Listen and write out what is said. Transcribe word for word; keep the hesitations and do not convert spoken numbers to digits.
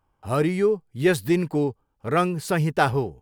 हरियो यस दिनको रङ संहिता हो।